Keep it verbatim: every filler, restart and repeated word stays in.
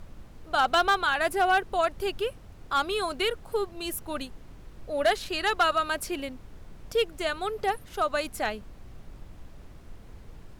বাবা মা মারা যাওয়ার পর থেকে আমি ওদের খুব মিস করি। ওরা সেরা বাবা মা ছিলেন, ঠিক যেমনটা সবাই চায়।